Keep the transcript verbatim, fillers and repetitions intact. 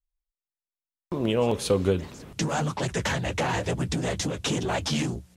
You don't look so good. Do I look like the kind of guy that would do that to a kid like you?